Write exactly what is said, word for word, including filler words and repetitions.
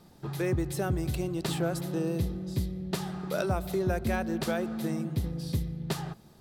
Well, baby, tell me, can you trust this? Well, I feel like I did right things.